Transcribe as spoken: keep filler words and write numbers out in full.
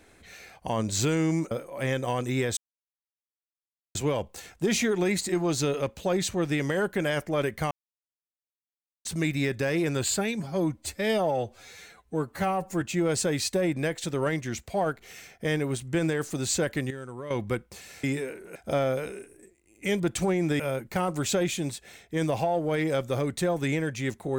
on Zoom uh, and on E S P N as well. This year, at least, it was a, a place where the American Athletic Conference Media Day in the same hotel where Conference U S A stayed, next to the Rangers Park, and it was been there for the second year in a row. But the, uh, in between the uh, conversations in the hallway of the hotel, the energy, of course,